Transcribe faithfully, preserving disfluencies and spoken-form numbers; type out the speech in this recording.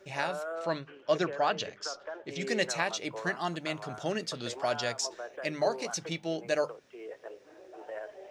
have from other projects. If you can attach a print-on-demand component to those projects and market to people that are